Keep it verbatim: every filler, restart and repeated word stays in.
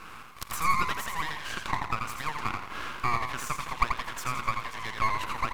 So the next thing we should talk about is mealtime, uh, because some people might be concerned about getting your dogs correct